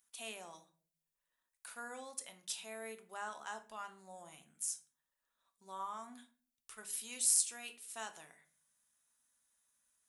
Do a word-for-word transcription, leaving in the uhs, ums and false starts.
tail, curled and carried well up on loins, long, profuse straight feather.